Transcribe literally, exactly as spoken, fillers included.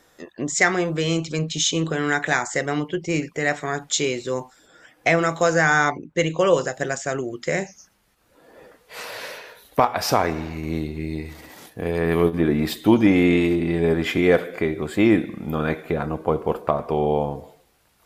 siamo in venti venticinque in una classe, abbiamo tutti il telefono acceso, è una cosa pericolosa per la salute? Ma sai, eh, voglio dire, gli studi, le ricerche così non è che hanno poi portato